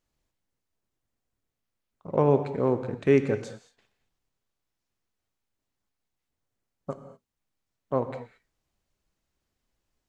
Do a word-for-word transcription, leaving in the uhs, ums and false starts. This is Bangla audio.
ওকে ওকে, ঠিক আছে। ওকে।